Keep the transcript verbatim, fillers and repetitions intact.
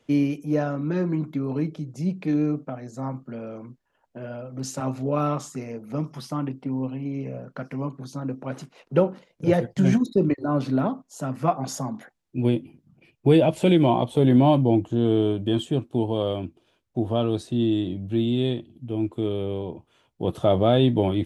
Et il y a même une théorie qui dit que, par exemple, euh, euh, le savoir, c'est vingt pour cent de théorie, euh, quatre-vingts pour cent de pratique. Donc, il y a toujours ce mélange-là, ça va ensemble. Oui, oui, absolument, absolument. Donc, je- bien sûr, pour euh, pouvoir aussi briller donc euh, au travail, bon, il